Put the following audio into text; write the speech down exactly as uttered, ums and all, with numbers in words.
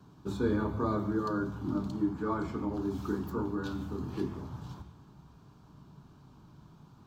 To say how proud we are of you, Josh, and all these great programs for the people.